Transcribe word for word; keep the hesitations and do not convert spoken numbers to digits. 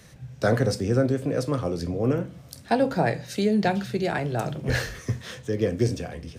Danke, dass wir hier sein dürfen erstmal. Hallo Simone. Hallo Kai, vielen Dank für die Einladung. Ja, sehr gern, wir sind ja eigentlich